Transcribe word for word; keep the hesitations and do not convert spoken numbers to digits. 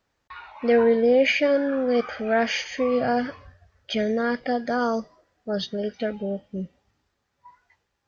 The relation with Rashtriya Janata Dal was later broken.